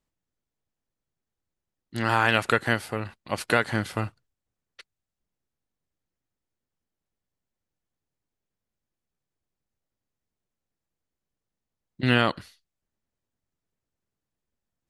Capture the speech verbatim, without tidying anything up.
Nein, auf gar keinen Fall. Auf gar keinen Fall. Ja.